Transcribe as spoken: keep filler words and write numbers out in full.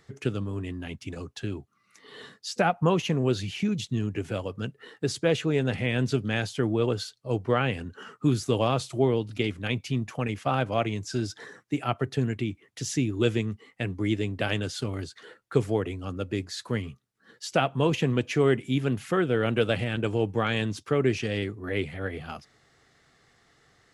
to the moon in nineteen oh two. Stop motion was a huge new development, especially in the hands of Master Willis O'Brien, whose The Lost World gave nineteen twenty-five audiences the opportunity to see living and breathing dinosaurs cavorting on the big screen. Stop motion matured even further under the hand of O'Brien's protege, Ray Harryhausen.